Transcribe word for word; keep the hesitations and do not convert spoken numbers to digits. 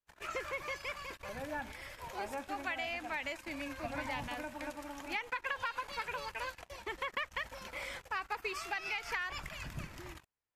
उसको बड़े बड़े स्विमिंग पूल में जाना। यान पकड़ो पापा, पकड़ो पकड़ो पापा फिश बन गए शार्क।